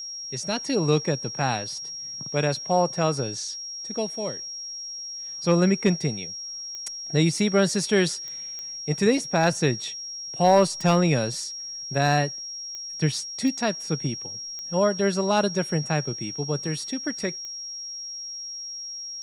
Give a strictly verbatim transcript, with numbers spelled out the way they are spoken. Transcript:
is not to look at the past, but as Paul tells us, to go forward. So let me continue. Now you see, brothers and sisters, in today's passage, Paul's telling us that there's two types of people, or there's a lot of different type of people, but there's two particular